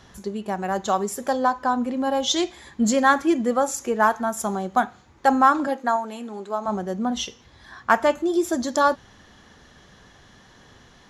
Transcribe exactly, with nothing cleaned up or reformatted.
CCTV camera ચોવીસ કલાક કામગીરીમાં રહેશે, જેનાથી દિવસ કે રાતના સમયે પણ તમામ ઘટનાઓને નોંધવામાં મદદ મળશે. આ તકનીકી સજ્જતા